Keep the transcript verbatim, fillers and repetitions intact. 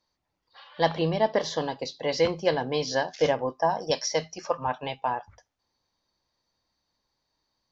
La primera persona que es presenti a la mesa per a votar i accepti formar-ne part.